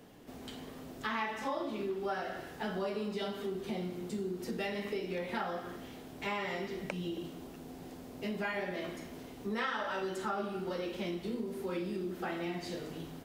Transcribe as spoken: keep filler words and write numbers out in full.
I have told you what avoiding junk food can do to benefit your health and the environment. Now I will tell you what it can do for you financially.